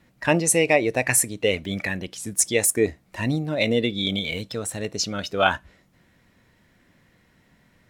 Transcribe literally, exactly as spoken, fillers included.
感受性が豊かすぎて敏感で傷つきやすく、他人のエネルギーに影響されてしまう人は、